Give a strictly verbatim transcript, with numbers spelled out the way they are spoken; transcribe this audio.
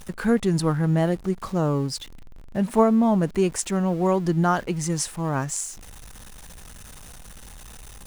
The curtains were hermetically closed, and for a moment the external world did not exist for us.